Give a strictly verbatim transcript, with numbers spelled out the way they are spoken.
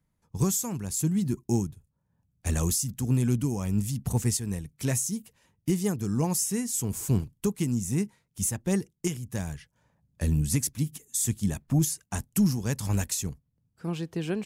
ressemble à celui de Aude. Elle a aussi tourné le dos à une vie professionnelle classique et vient de lancer son fonds tokenisé qui s'appelle Héritage. Elle nous explique ce qui la pousse à toujours être en action. Quand j'étais jeune,